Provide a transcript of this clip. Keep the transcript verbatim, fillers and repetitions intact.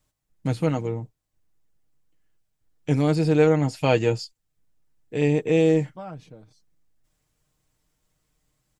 Me suena, pero... ¿En dónde se celebran las fallas? Eh, eh, Fallas.